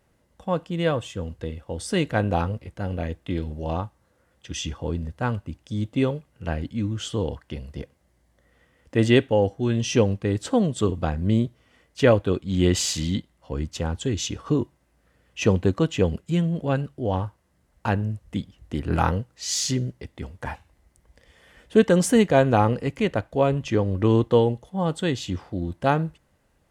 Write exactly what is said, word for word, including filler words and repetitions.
看见了上帝互世间人会当来著活，就是互因会当伫其中来有所经历。第二部分，上帝创造万物，照着伊的时，互伊诚做是好。上帝阁将永远话安置伫人心的中间。所以当世间人会价值观将劳动看做是负担，